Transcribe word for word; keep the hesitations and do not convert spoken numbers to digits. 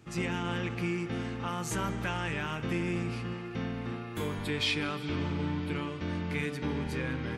diaľky a zatája dých, potešia vnútro, keď budeme